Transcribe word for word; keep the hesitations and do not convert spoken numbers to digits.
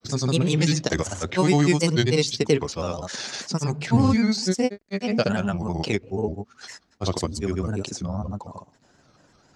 そのイメージ自体がさ、共有前提してるからさ、その共有性みたいなものを結構、確かに強いような気がするな、なんか。